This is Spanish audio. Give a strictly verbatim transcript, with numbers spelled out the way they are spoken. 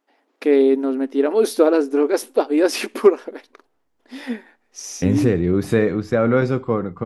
que nos metiéramos todas las drogas habidas y por haber. En Sí, serio, usted, usted habló eso con, con